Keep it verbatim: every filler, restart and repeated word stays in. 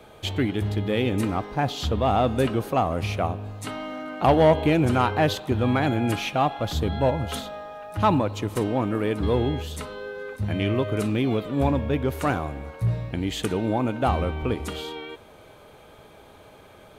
Street today and I pass by a big flower shop. I walk in and I ask the man in the shop, I say, boss, how much for one red rose? And he looked at me with one a bigger frown and he said, oh, one a dollar please.